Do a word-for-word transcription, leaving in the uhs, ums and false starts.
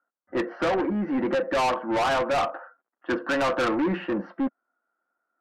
It's so easy to get dogs riled up. Just bring out their leash and speed.